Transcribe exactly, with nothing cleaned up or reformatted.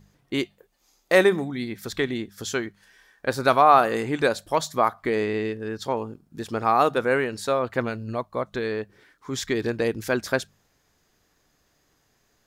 i alle mulige forskellige forsøg. Altså der var øh, hele deres Prostvak, øh, jeg tror, hvis man har ejet Bavarian, så kan man nok godt øh, huske den dag, den faldt tres